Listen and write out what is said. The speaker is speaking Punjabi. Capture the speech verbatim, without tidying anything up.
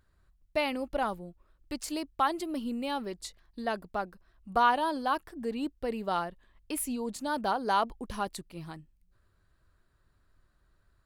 ਭੈਣੋ ਭਰਾਵੋ, ਪਿਛਲੇ ਪੰਜ ਮਹੀਨਿਆਂ ਵਿੱਚ ਲਗਭਗ ਬਾਰਾਂ ਲੱਖ ਗ਼ਰੀਬ ਪਰਿਵਾਰ ਇਸ ਯੋਜਨਾ ਦਾ ਲਾਭ ਉਠਾ ਚੁੱਕੇ ਹਨ।